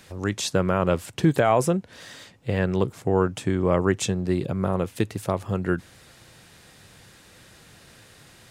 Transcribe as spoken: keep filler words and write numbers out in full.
reached the amount of two thousand and look forward to uh, reaching the amount of fifty-five hundred.